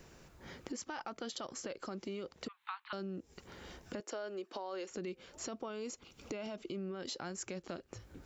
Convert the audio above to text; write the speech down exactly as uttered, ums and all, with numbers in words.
Despite aftershocks that continued to batter, batter Nepal yesterday, Singaporeans there have emerged unscathed.